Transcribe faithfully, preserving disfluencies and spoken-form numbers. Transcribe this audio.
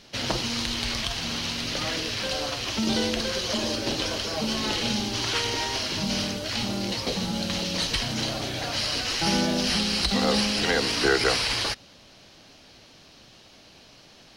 Come in, Deirdre.